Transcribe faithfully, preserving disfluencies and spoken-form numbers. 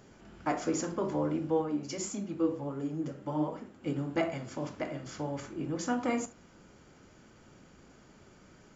like for example volleyball, you just see people volleying the ball, you know, back and forth, back and forth, you know, sometimes